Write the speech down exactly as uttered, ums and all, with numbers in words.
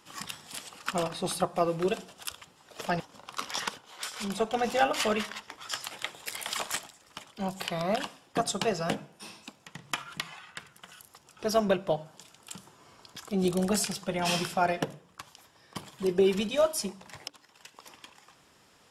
allora sono strappato pure, non so come tirarlo fuori. Ok, cazzo pesa, eh pesa un bel po', quindi con questo speriamo di fare dei bei videozzi.